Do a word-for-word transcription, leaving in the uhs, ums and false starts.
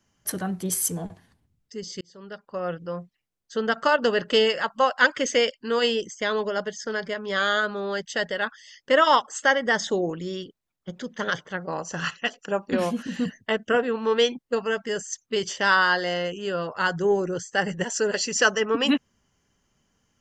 So tantissimo. Sì, sì, sono d'accordo. Sono d'accordo perché a vo- anche se noi stiamo con la persona che amiamo, eccetera, però stare da soli è tutta un'altra cosa. È proprio, è proprio un momento proprio speciale. Io adoro stare da sola. Ci sono dei momenti